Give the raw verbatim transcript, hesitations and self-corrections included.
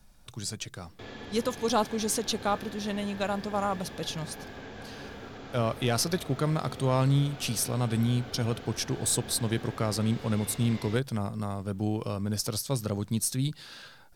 že se čeká? Je to v pořádku, že se čeká, protože není garantovaná bezpečnost. Já se teď koukám na aktuální čísla, na denní přehled počtu osob s nově prokázaným onemocněním COVID na, na webu Ministerstva zdravotnictví.